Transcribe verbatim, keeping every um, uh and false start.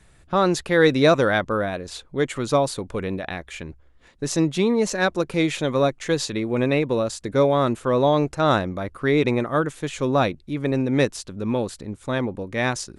Hans carried the other apparatus, which was also put into action. This ingenious application of electricity would enable us to go on for a long time by creating an artificial light even in the midst of the most inflammable gases.